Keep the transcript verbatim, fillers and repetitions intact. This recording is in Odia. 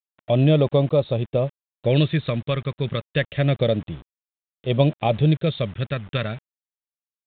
ଅନ୍ୟ ଲୋକଙ୍କ ସହିତ କୌଣସି ସମ୍ପର୍କକୁ ପ୍ରତ୍ୟାଖ୍ୟାନ କରନ୍ତି ଏବଂ ଆଧୁନିକ ସଭ୍ୟତା ଦ୍ୱାରା